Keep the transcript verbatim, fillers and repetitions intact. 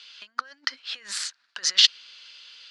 England, his position